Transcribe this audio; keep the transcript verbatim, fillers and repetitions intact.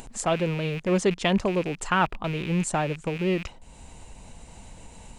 Suddenly, there was a gentle little tap on the inside of the lid.